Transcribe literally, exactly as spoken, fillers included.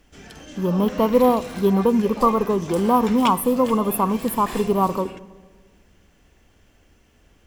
என்னை தவிர என்னுடன் இருப்பவர்கள் எல்லாருமே அசைவ உணவு சமைத்து சாப்பிடுகிறார்கள்.